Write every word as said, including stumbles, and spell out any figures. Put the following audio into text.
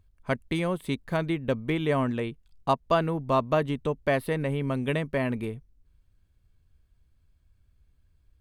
ਹੱਟੀਓ ਸੀਖਾਂ ਦੀ ਡੱਬੀ ਲਿਆਉਣ ਲਈ ਆਪਾਂ ਨੂੰ ਬਾਬਾ ਜੀ ਤੋਂ ਪੈਸੇ ਨਹੀਂ ਮੰਗਣੇ ਪੈਣਗੇ.